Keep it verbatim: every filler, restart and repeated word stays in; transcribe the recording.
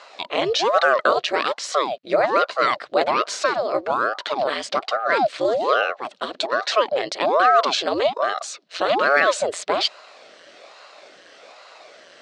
And Jupiter Ultra X C, your lip pack, whether it's subtle or bold, can last up to one full year with optimal treatment and no additional maintenance. Find your recent special.